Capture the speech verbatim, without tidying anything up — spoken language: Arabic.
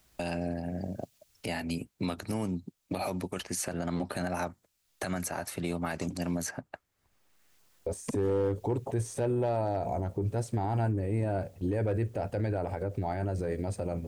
آه يعني مجنون بحب كرة السلة. أنا ممكن ألعب ثماني ساعات في اليوم عادي من غير ما أزهق. بس كرة السلة أنا كنت أسمع عنها إن هي اللعبة دي بتعتمد على حاجات معينة، زي مثلا